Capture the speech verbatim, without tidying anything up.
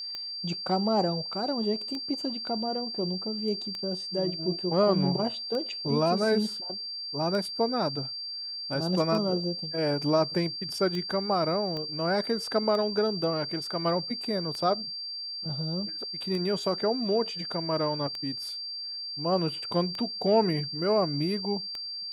De camarão. Cara, onde é que tem pizza de camarão? Que eu nunca vi aqui pela cidade, porque eu como Mano, bastante pizza, lá na, assim, es- sabe? lá na Esplanada. Na Lá na Esplanada, Esplanada tem. é, lá tem pizza de camarão. Não é aqueles camarão grandão, é aqueles camarão pequenos, sabe? Aham. Pizza pequenininho, só que é um monte de camarão na pizza. Mano, quando tu come, meu amigo.